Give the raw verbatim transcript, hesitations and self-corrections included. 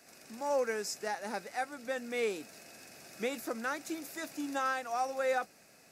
motors that have ever been made. Made from nineteen fifty-nine all the way up